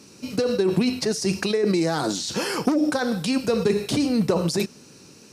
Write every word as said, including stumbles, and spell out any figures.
give them the riches he claims he has? Who can give them the kingdoms he